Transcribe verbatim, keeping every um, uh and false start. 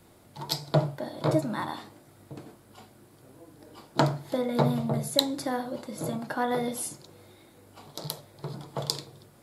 but it doesn't matter. Fill it in the center with the same colors.